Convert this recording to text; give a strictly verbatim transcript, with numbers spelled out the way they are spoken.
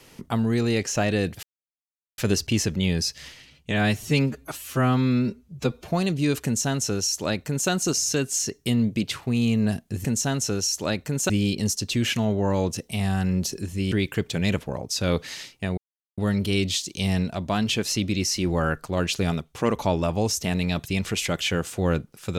I'm really excited for this piece of news. You know, I think from the point of view of consensus, like consensus sits in between the consensus, like cons- the institutional world and the crypto native world. So, you know, we're engaged in a bunch of C B D C work, largely on the protocol level, standing up the infrastructure for for the